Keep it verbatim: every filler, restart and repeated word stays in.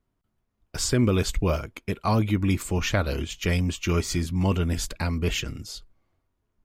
A symbolist work, it arguably foreshadows James Joyce's modernist ambitions.